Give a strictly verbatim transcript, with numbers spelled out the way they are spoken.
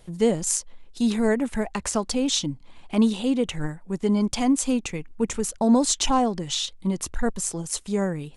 this, he heard of her exaltation, and he hated her with an intense hatred which was almost childish in its purposeless fury.